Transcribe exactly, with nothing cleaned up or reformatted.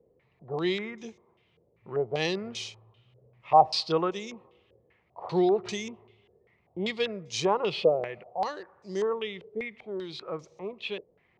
greed, revenge, hostility, cruelty, even genocide aren't merely features of ancient